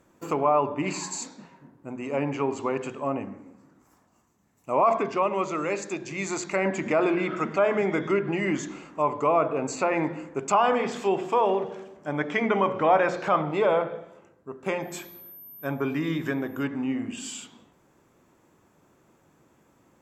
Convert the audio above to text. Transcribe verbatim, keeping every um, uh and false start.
the wild beasts, and the angels waited on him. Now after John was arrested, Jesus came to Galilee proclaiming the good news of God and saying, the time is fulfilled and the kingdom of God has come near. Repent and believe in the good news.